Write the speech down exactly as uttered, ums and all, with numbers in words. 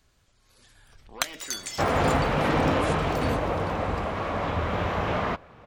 Ranchers.